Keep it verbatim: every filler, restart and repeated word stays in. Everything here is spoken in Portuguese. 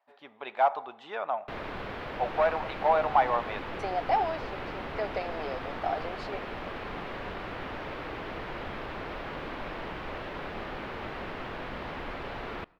que brigar todo dia ou não? Ou qual era, e qual era o maior medo? Sim, até hoje eu tenho medo. Então a gente...